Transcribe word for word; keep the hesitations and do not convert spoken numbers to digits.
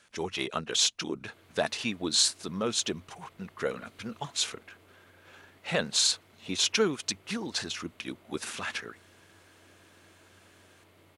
Georgie understood that he was the most important grown-up in Oxford. Hence, he strove to gild his rebuke with flattery.